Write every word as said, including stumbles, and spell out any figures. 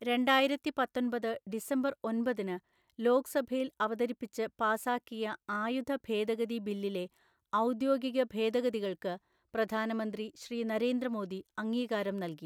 രണ്ടായിരത്തിപത്തൊൻപത് December ഒൻപതിന് ലോക്സഭയിൽ അവതരിപ്പിച്ച് പാസാക്കിയ ആയുധ ഭേദഗതി ബില്ലിലെ ഔദ്യോഗിക ഭേദഗതികൾക്ക് പ്രധാനമന്ത്രി ശ്രീ നരേന്ദ്ര മോദി അംഗീകാരം നൽകി.